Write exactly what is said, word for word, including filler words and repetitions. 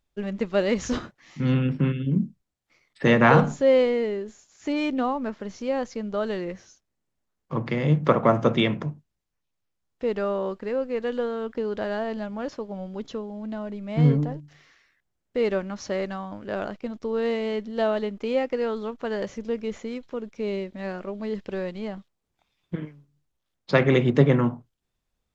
realmente para eso. Ujú. ¿Será? Entonces, sí, no, me ofrecía cien dólares, Ok. ¿Por cuánto tiempo? pero creo que era lo que durará el almuerzo, como mucho una hora y media y tal. Mm, Pero no sé, no, la verdad es que no tuve la valentía, creo yo, para decirle que sí porque me agarró muy desprevenida. mm. O sea, que le dijiste que no.